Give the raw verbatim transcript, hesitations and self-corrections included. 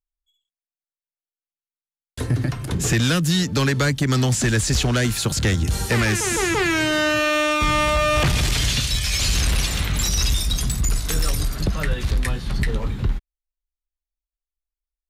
C'est lundi dans les bacs et maintenant c'est la session live sur Sky. M A S.